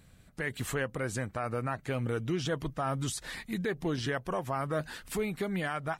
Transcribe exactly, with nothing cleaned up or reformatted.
A P E C foi apresentada na Câmara dos Deputados e, depois de aprovada, foi encaminhada